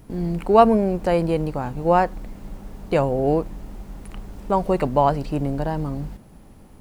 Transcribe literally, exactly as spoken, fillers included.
อืมกูว่ามึงใจเย็นดีกว่ากูว่าเดี๋ยวลองคุยกับบอสอีกทีนึงก็ได้มั้ง